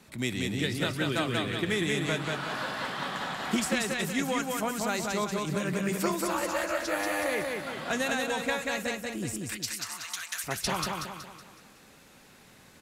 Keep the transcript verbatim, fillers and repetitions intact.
Comedian. He's not really a comedian, but he says, if you want fun-sized chocolate, you better give me full-size energy. And then I walk out and I think, he's for chocolate.